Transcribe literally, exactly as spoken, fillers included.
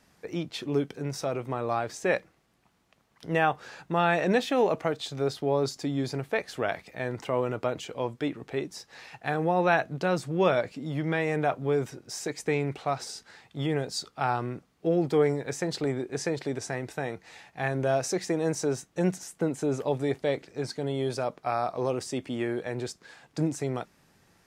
for each loop inside of my live set. Now, my initial approach to this was to use an effects rack and throw in a bunch of beat repeats, and while that does work, you may end up with sixteen plus units um, all doing essentially essentially the same thing, and uh, sixteen instances, instances of the effect is going to use up uh, a lot of C P U and just didn't seem like